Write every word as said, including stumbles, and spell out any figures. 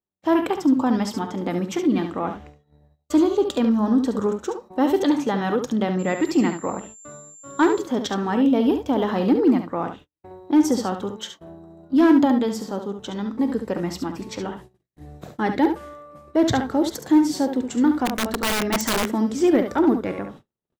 ከርቀት እንኳን መስማት እንደሚችል ይነግረዋል። ትልልቅ የሚሆኑት እግሮቹ በፍጥነት ለመሮጥ እንደሚረዱት ይነግረዋል። አንድ ተጨማሪ ለየት ያለ ኃይልም ይነግረዋል። እንስሳቶች ያንዳንድ እንስሳቶችንም ንግግር መስማት ይችላል። አዳም በጫካ ውስጥ ከእንስሳቶቹና ከአባቱ ጋር የሚያሳልፈውን ጊዜ በጣም ወደደው።